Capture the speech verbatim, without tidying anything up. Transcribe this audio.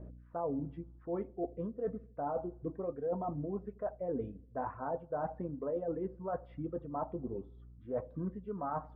Saúde foi o entrevistado do programa Música é Lei, da Rádio da Assembleia Legislativa de Mato Grosso, dia quinze de março